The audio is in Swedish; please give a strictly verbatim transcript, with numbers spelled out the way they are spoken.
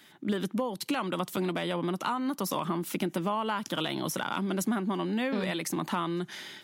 blivit bortglömd och var tvungen att börja jobba med något annat och så. Han fick inte vara läkare längre och sådär. Men det som har hänt med honom nu mm. är liksom att han